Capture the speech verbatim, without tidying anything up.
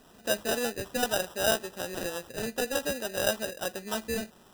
tratar de detección para esperar a que salga. Ahorita traten de dar atención